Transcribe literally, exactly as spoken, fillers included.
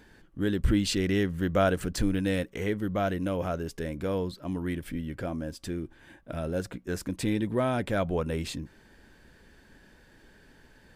Really appreciate everybody for tuning in. Everybody know how this thing goes. I'm going to read a few of your comments too. Uh, let's, let's continue to grind, Cowboy Nation.